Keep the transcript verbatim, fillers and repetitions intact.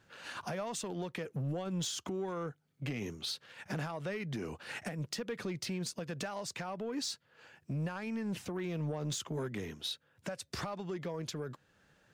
I also look at one score games and how they do. And typically teams like the Dallas Cowboys, nine and three in one score games. That's probably going to reg-